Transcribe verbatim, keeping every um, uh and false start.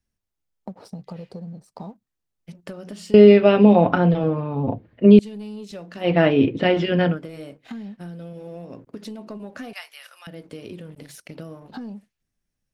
お子さん行かれてるんですか？えっと、私はもう、あの、にじゅうねん以上海外在住なので、はい。あの、うちの子も海外で生まれているんですけど、はい。